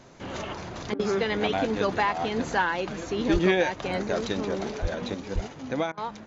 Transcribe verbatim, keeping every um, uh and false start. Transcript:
And he's going to make him go back inside. See him go back in.